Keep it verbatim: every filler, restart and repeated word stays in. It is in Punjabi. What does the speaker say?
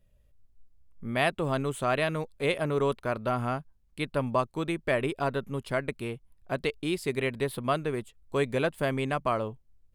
ਮੈਂ ਤੁਹਾਨੂੰ ਸਾਰਿਆਂ ਨੂੰ ਇਹ ਅਨੁਰੋਧ ਕਰਦਾ ਹਾਂ ਕਿ ਤੰਬਾਕੂ ਦੀ ਭੈੜੀ ਆਦਤ ਨੂੰ ਛੱਡ ਕੇ ਅਤੇ ਈ ਸਿਗਰਟ ਦੇ ਸੰਬੰਧ ਵਿੱਚ ਕੋਈ ਗ਼ਲਤਫ਼ਹਿਮੀ ਨਾ ਪਾਲੋ।